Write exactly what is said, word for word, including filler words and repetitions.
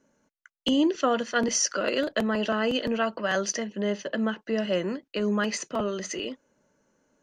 Un ffordd annisgwyl y mae rai yn rhagweld defnydd y mapio hyn yw maes polisi.